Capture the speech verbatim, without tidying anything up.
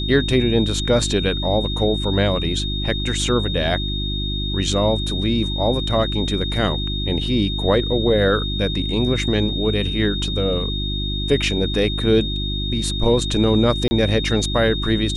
Irritated and disgusted at all the cold formalities, Hector Servadac resolved to leave all the talking to the Count, and he, quite aware that the Englishmen would adhere to the fiction that they could be supposed to know nothing that had transpired previous